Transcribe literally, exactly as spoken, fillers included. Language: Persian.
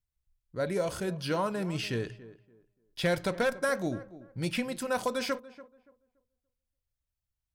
ولی آخه جا نمیشه. چرت و پرت نگو. میکی میتونه خودشو